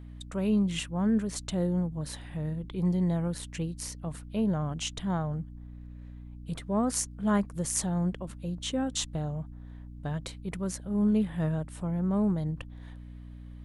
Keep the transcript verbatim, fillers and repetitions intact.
Strange, wondrous tone was heard in the narrow streets of a large town. It was like the sound of a church bell, but it was only heard for a moment,